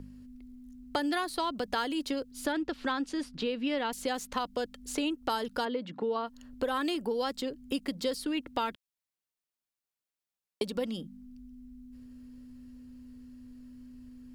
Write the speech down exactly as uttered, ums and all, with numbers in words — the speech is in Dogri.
पंदरां सौ बताली च संत फ्रांसिस जेवियर आसेआ स्थापत सेंट पाल कालेज, गोवा, पराने गोवा च इक जसुइट पाठशाला बनी।